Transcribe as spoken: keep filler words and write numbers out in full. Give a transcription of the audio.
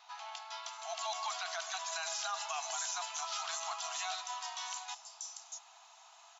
Okokota katikati na zamba par exemple na forêt équatoriale.